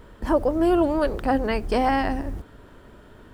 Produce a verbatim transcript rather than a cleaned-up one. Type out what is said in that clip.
เราก็ไม่รู้เหมือนกันนะแก